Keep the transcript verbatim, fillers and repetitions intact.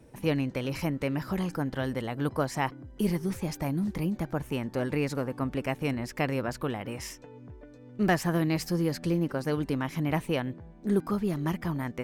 La alimentación inteligente mejora el control de la glucosa y reduce hasta en un treinta por ciento el riesgo de complicaciones cardiovasculares. Basado en estudios clínicos de última generación, Glucovia marca un antecedente